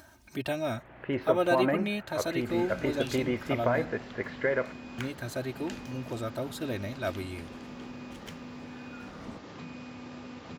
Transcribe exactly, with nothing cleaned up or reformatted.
बिथाङा आबादारिफोरनि थासारिखौ मोजांसिन खालामनायनि थासारिखौ मुंख'जाथाव सोलायनाय लाबोयो।